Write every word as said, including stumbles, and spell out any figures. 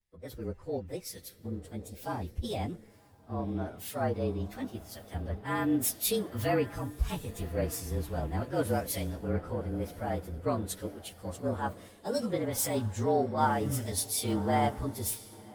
As we record this at one twenty-five p m on uh, Friday the twentieth of September, and two very competitive races as well. Now it goes without saying that we're recording this prior to the Bronze Cup, which of course will have a little bit of a say draw-wise as to where punters